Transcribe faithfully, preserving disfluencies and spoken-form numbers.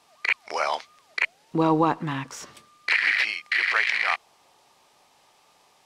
Well? Well what, Max? Repeat, you're breaking up.